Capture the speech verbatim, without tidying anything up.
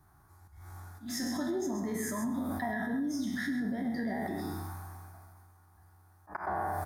Ils se produisent en décembre à la remise du prix Nobel de la paix.